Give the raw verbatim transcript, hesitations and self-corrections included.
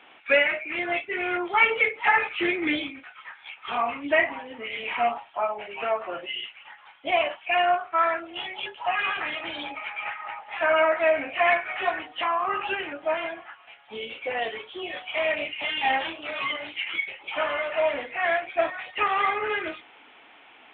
Beg me like you when you're touching me. Come let me go on over. Yes, go on you carry me. Talking and talking and talking about. You got a cute and it's having you. Talking and talking, talking.